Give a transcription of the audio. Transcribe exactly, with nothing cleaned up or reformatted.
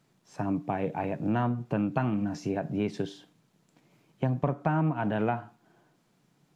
sampai ayat enam tentang nasihat Yesus. Yang pertama adalah